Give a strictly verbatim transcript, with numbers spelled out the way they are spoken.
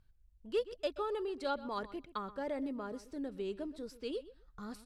Gig economy job market ఆకారాన్ని మారుస్తున్న వేగం చూస్తే ఆశ్చర్యపోతున్నాను.